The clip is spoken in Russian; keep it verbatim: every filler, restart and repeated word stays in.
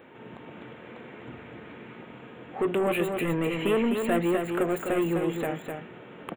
Художественный фильм Советского Союза.